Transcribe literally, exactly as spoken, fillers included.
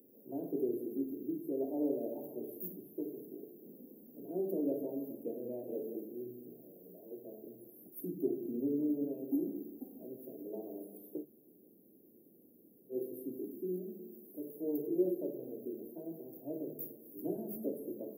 maken deze witte bloedcellen allerlei agressieve stoffen voor. Een aantal daarvan, die kennen wij heel goed nu, ook eigenlijk. Cytokine noemen wij die, en dat zijn belangrijke stoffen. Deze cytokine, dat voor het eerst dat men het in de gaten had hebben, naast dat gebak